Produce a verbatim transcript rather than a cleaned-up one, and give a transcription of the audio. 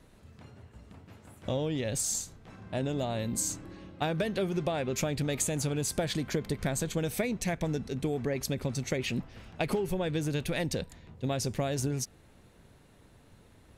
Oh yes, an alliance. I bent over the Bible trying to make sense of an especially cryptic passage when a faint tap on the door breaks my concentration. I called for my visitor to enter. To my surprise, little...